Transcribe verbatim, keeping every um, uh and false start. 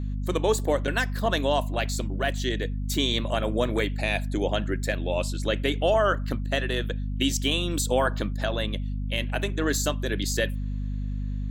for the most part, they're not coming off like some wretched team on a one-way path to one hundred ten losses. Like, they are competitive. These games are compelling. And I think there is something to be said